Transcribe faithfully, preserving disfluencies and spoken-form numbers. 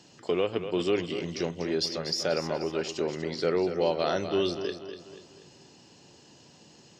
کلاه بزرگی این جمهوری اسلامی سر ما گذاشته و میگذاره و واقعا دزده.